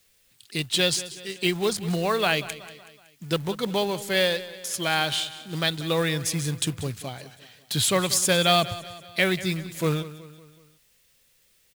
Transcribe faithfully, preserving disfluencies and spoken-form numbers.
It just it, it was more like the Book of Boba Fett slash The Mandalorian season two point five to sort of set up everything for